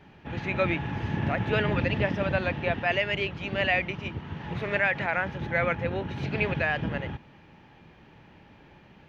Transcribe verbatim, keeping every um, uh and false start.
किसी को भी। साथियों लोगों को पता नहीं कैसा पता लग गया। पहले मेरी एक जीमेल आईडी थी, उसमें मेरा अठारह सब्सक्राइबर थे, वो किसी को नहीं बताया था मैंने।